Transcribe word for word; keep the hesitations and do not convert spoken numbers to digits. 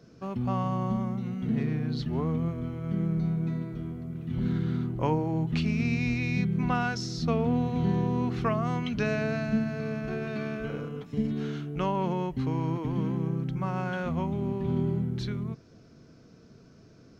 Upon his word, oh, keep my soul from death, nor put my hope to